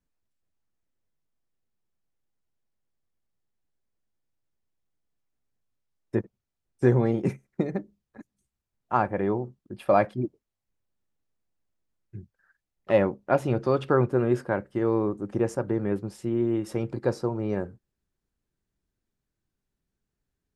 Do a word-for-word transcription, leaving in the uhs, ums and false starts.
Ser, ser ruim. Ah, cara, eu vou te falar que. É, eu- assim, eu tô te perguntando isso, cara, porque eu, eu queria saber mesmo se, se é implicação minha.